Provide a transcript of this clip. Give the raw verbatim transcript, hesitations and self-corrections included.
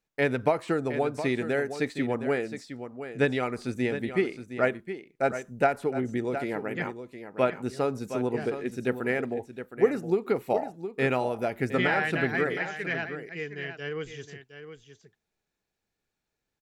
and the Bucks are in the and one the seed and they're at sixty-one wins, sixty-one wins, then Giannis is the M V P, is the right? M V P, that's right? that's what that's, we'd be looking at right now. At but right the Suns, it's but a little yeah, bit, it's a different animal. It's a different Where does Luka fall Luka in all of that? Because the yeah, maps have been great. That was just a